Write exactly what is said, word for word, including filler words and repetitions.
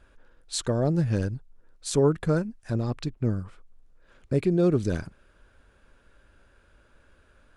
Scar on the head, sword cut, and optic nerve. Make a note of that.